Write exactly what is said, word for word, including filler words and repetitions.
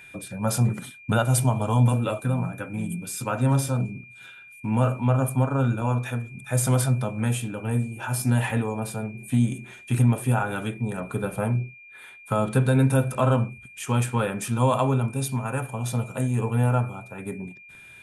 بس يعني مثلا بدات اسمع مروان بابلو او كده ما عجبنيش، بس بعديها مثلا مر- مرة في مرة اللي هو بتحب بتحس مثلا طب ماشي الأغنية دي حاسس إنها حلوة، مثلا في في كلمة فيها عجبتني أو كده فاهم. فبتبدأ إن أنت تقرب شوية شوية، مش اللي هو أول لما تسمع راب خلاص أنا أي أغنية راب هتعجبني.